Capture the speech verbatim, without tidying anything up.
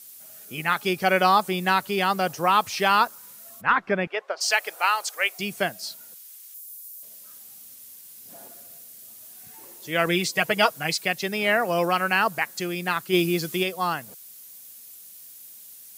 Inaki cut it off. Inaki on the drop shot. Not going to get the second bounce. Great defense. C R B stepping up. Nice catch in the air. Low runner now. Back to Inaki. He's at the eight line.